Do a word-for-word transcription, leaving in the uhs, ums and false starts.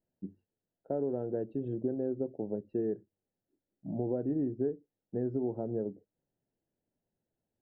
iti “Karuranga yakijijwe neza kuva kera, mubaririze neza ubuhamya bwe.